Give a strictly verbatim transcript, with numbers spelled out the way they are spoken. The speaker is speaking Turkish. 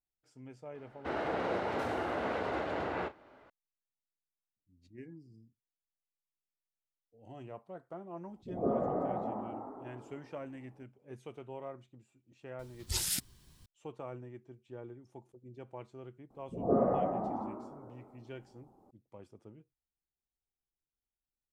vesaire falan. Ciğerin Oha, yaprak, ben Arnavut ciğerini daha çok tercih ediyorum. Yani sövüş haline getirip et sote doğrarmış gibi şey haline getirip sote haline getirip ciğerleri ufak ufak ince parçalara kıyıp daha sonra bundan geçireceksin, bir yıkayacaksın ilk başta tabii.